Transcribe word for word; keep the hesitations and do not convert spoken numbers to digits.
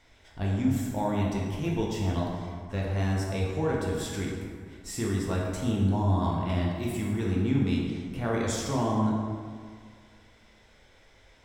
a youth-oriented cable channel that has a hortative streak. Series like Teen Mom and If You Really Knew Me carry a strong